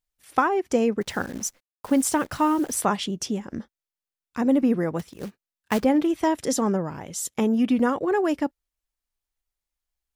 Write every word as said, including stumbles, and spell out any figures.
Five-day returns. Quince.com slash ETM. I'm going to be real with you. Identity theft is on the rise, and you do not want to wake up